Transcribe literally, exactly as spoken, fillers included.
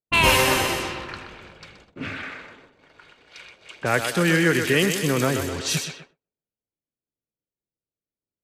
滝というより元気のない虫。